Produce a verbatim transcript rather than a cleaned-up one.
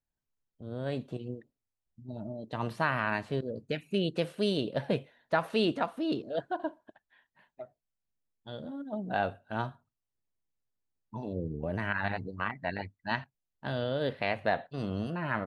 เอ้ยจริงเออเออจอมซ่านะชื่อเจฟฟี่เจฟฟี่เอ้ยจอฟฟี่จอฟฟี่เออเออแบบเนาะโอ้โหหน้าร้ายแต่แรกนะเออแคสแบบอืมหน้า